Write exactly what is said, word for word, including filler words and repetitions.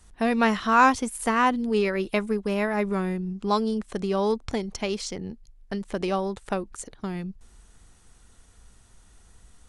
Oh, my heart is sad and weary everywhere I roam, longing for the old plantation and for the old folks at home.